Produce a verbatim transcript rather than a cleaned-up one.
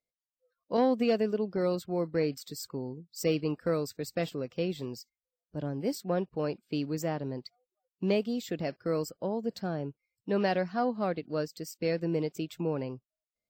All the other little girls wore braids to school, saving curls for special occasions, but on this one point Fee was adamant. Meggie should have curls all the time, no matter how hard it was to spare the minutes each morning.